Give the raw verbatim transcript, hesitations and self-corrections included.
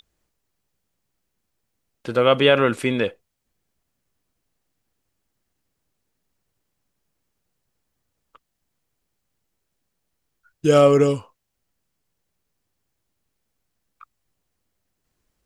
Te toca pillarlo el finde. Ya, bro.